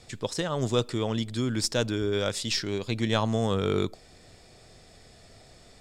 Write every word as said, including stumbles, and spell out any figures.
supporters. Hein. On voit qu'en Ligue deux, le stade affiche régulièrement euh,